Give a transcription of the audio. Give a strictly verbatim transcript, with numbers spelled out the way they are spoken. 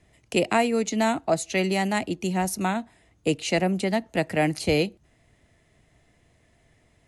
કે આ યોજના ઓસ્ટ્રેલિયાના ઇતિહાસમાં એક શરમજનક પ્રકરણ છે.